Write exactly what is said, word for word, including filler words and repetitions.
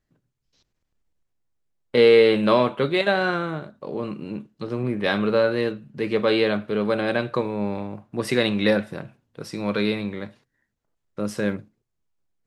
Eh, no, creo que era, un- no tengo ni idea en verdad de, de qué país eran, pero bueno, eran como música en inglés al final, así como reggae en inglés. Entonces,